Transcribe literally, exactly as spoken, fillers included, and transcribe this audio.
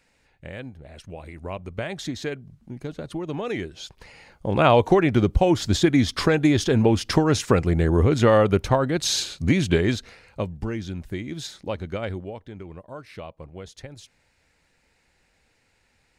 And asked why he robbed the banks, he said, because that's where the money is. Well, now, according to the Post, the city's trendiest and most tourist-friendly neighborhoods are the targets, these days, of brazen thieves, like a guy who walked into an art shop on West tenth Street.